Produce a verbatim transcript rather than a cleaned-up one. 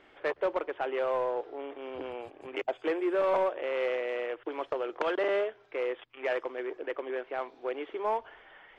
Perfecto, porque salió un, un día espléndido, eh, fuimos todo el cole, que es un día de, conviv- de convivencia buenísimo,